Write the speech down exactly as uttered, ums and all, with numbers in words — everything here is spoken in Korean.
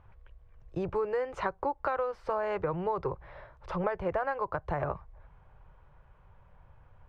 이분은 작곡가로서의 면모도 정말 대단한 것 같아요.